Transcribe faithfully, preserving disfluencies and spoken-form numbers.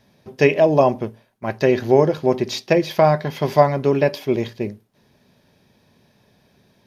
T L-lampen, maar tegenwoordig wordt dit steeds vaker vervangen door L E D-verlichting.